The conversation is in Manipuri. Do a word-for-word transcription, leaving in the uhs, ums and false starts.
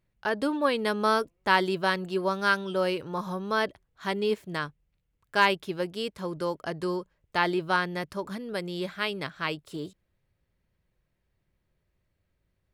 ꯑꯗꯨꯝ ꯑꯣꯏꯅꯃꯛ, ꯇꯥꯂꯤꯕꯥꯟꯒꯤ ꯋꯥꯉꯥꯡꯂꯣꯏ ꯃꯣꯍꯝꯃꯗ ꯍꯅꯤꯐꯅ ꯀꯥꯏꯈꯤꯕꯒꯤ ꯊꯧꯗꯣꯛ ꯑꯗꯨ ꯇꯥꯂꯤꯕꯥꯟꯅ ꯊꯣꯛꯍꯟꯕꯅꯤ ꯍꯥꯏꯅ ꯍꯥꯏꯈꯤ꯫